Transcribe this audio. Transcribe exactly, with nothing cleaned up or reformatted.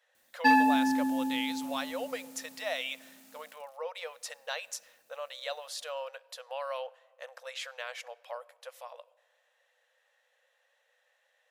Code of the last couple of days, Wyoming today, going to a rodeo tonight, then on to Yellowstone tomorrow, and Glacier National Park to follow.